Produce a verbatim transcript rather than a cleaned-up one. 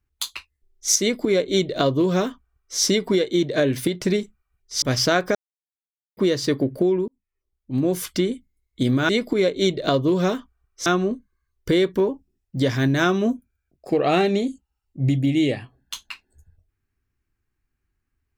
siku ya Eid Adhuha, siku ya Eid al-Fitri, Pasaka, siku ya Sekukuru, Mufti, Imam, siku ya Eid Adhuha, Samu, pepo, Jahanamu, Qur'ani, Biblia.